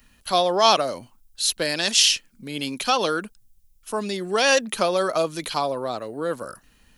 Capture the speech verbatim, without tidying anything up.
Colorado, Spanish, meaning colored, from the red color of the Colorado River.